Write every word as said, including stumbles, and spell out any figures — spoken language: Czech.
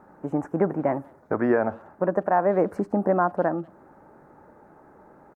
Jižinský, dobrý den. Dobrý den. Budete právě vy příštím primátorem?